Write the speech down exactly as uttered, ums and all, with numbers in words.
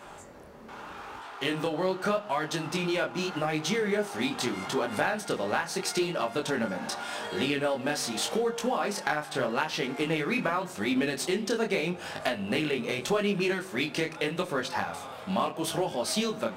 In the World Cup, Argentina beat Nigeria three two to advance to the last sixteen of the tournament. Lionel Messi scored twice after lashing in a rebound three minutes into the game and nailing a twenty meter free kick in the first half. Marcos Rojo sealed the